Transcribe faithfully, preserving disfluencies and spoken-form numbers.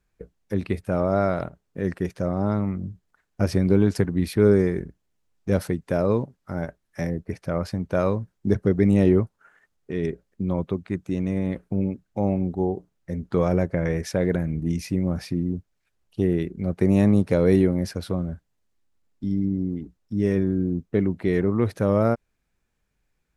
el que estaba, el que estaban haciéndole el servicio de, de afeitado, a- al que estaba sentado, después venía yo, eh, noto que tiene un hongo en toda la cabeza grandísimo, así que no tenía ni cabello en esa zona. Y, y el peluquero lo estaba